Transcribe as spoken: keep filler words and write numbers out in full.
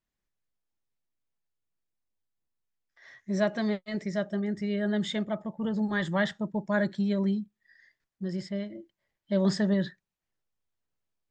Exatamente, exatamente. E andamos sempre à procura do mais baixo para poupar aqui e ali, mas isso é, é bom saber.